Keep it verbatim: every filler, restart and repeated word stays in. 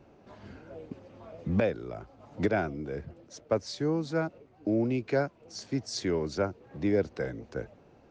Bella, grande, spaziosa, unica, sfiziosa, divertente.